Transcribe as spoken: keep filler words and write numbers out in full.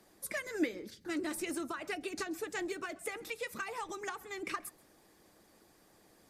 keine Milch. Wenn das hier so weitergeht, dann füttern wir bald sämtliche frei herumlaufenden Katzen.